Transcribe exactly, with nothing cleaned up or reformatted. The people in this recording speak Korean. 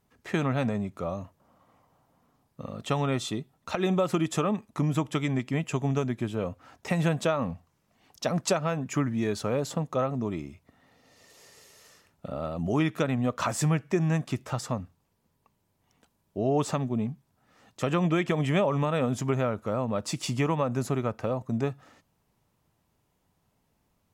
표현을 해내니까. 어, 정은혜 씨, 칼림바 소리처럼 금속적인 느낌이 조금 더 느껴져요. 텐션 짱, 짱짱한 줄 위에서의 손가락 놀이. 어, 모일까님요, 가슴을 뜯는 기타 선. 오오삼구 님, 저 정도의 경주면 얼마나 연습을 해야 할까요? 마치 기계로 만든 소리 같아요. 근데